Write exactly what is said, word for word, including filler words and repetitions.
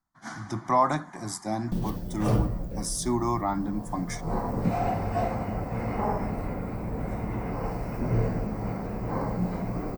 The product is then put through a pseudo-random function.